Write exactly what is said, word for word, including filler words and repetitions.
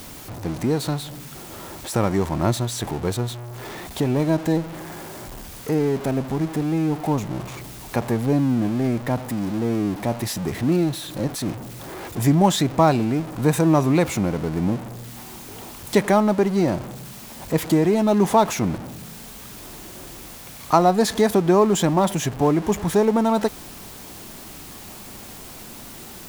δελτία σας, στα ραδιόφωνά σας, στις εκπομπές σας και λέγατε ε, ταλαιπωρείται, λέει, ο κόσμος. Κατεβαίνουν, λέει, κάτι, λέει, κάτι συντεχνίες, έτσι. Δημόσιοι υπάλληλοι δεν θέλουν να δουλέψουν, ρε παιδί μου, και κάνουν απεργία. Ευκαιρία να λουφάξουν. Αλλά δεν σκέφτονται όλους εμάς τους υπόλοιπους που θέλουμε να μετα...